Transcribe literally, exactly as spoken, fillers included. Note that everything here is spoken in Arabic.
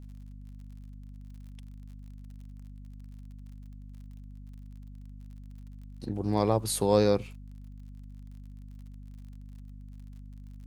والملعب الصغير.